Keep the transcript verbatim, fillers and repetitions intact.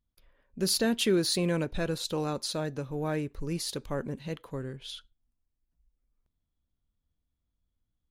The statue is seen on a pedestal outside the Hawaii Police Department headquarters.